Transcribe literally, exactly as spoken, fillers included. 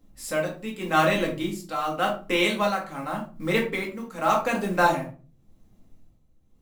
ਸੜਕ ਦੇ ਕਿਨਾਰੇ ਲੱਗੀ ਸਟਾਲ ਦਾ ਤੇਲ ਵਾਲਾ ਖਾਣਾ ਮੇਰੇ ਪੇਟ ਨੂੰ ਖਰਾਬ ਕਰ ਦਿੰਦਾ ਹੈ।